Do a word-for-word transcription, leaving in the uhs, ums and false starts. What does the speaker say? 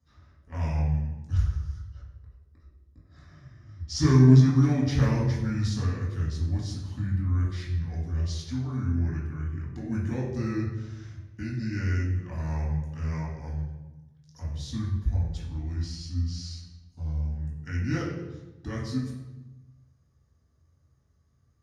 Um, so it was a real challenge for me to say, okay, so what's the clear direction of our story we want to go here? But we got there in the end, um, and I'm, I'm super pumped to release this. Um, and yeah, that's it.